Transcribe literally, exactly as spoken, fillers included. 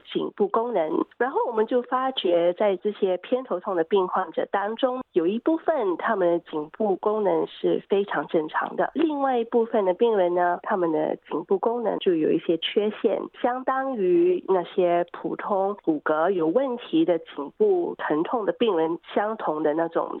颈部功能。然后我们就发觉在这些偏头痛的病患者当中，有一部分他们的颈部功能是非常正常的，另外一部分的病人呢，他们的颈部功能就有一些缺陷，相当于那些普通骨骼有问题的颈部疼痛的病人相同的那种